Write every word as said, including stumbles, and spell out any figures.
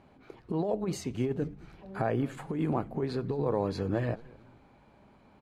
Logo em seguida, aí foi uma coisa dolorosa, né?